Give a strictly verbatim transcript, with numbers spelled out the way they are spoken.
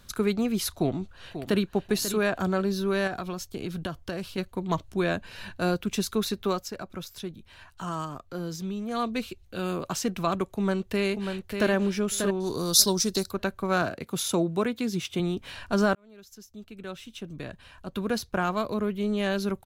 vědní výzkum, který popisuje, který... analyzuje a vlastně i v datech jako mapuje uh, tu českou situaci a prostředí. A uh, zmínila bych uh, asi dva dokumenty, dokumenty které můžou které... Sou, sloužit jako takové jako soubory těch zjištění a zároveň rozcestníky k další četbě. A to bude Zpráva o rodině z roku